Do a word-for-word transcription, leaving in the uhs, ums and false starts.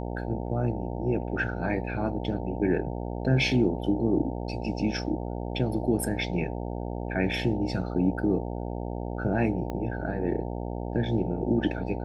可能不爱你，你也不是很爱他的这样的一个人，但是有足够的经济基础，这样子过三十年，还是你想和一个很爱你，你也很爱的人，但是你们物质条件